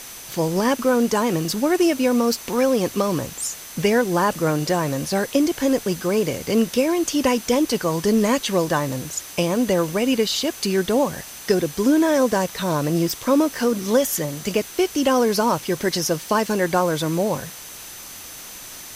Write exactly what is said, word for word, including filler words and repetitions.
For lab-grown diamonds worthy of your most brilliant moments. Their lab-grown diamonds are independently graded and guaranteed identical to natural diamonds, and they're ready to ship to your door. Go to Blue Nile dot com and use promo code LISTEN to get fifty dollars off your purchase of five hundred dollars or more.